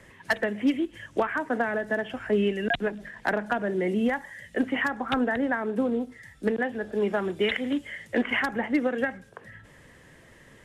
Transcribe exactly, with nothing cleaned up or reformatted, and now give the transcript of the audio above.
التنفيذي وحافظ على ترشحه للجنة الرقابة المالية. انسحاب محمد علي العمدوني من لجنة النظام الداخلي، انسحاب الحبيب الرجب